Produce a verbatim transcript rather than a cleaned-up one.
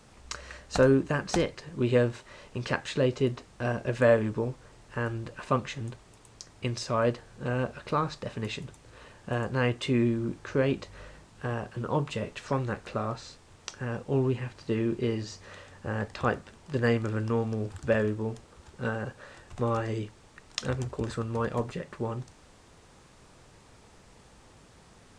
So that's it. We have encapsulated uh, a variable and a function inside uh, a class definition. Uh, now to create uh, an object from that class, uh, all we have to do is uh, type the name of a normal variable. Uh, my I'm going to call this one my object one,